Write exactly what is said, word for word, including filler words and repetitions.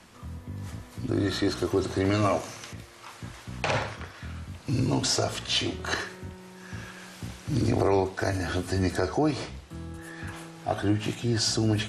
Да здесь есть какой-то криминал. Ну, Савчук. Невролог, конечно, ты никакой. А ключики из сумочки